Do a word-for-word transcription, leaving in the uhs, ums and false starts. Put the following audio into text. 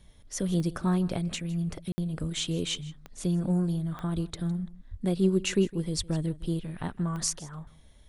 so he declined entering into any negotiation, saying only in a haughty tone that he would treat with his brother Peter at Moscow.